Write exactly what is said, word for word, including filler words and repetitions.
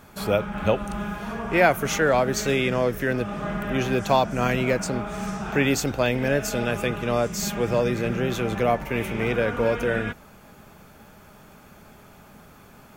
Does that help? Yeah, for sure. Obviously, you know, if you're in the usually the top nine, you get some pretty decent playing minutes, and I think, you know, that's with all these injuries, it was a good opportunity for me to go out there and